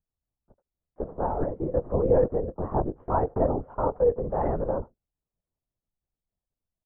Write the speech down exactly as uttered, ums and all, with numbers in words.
The flower is either fully open or has its five petals half open diameter.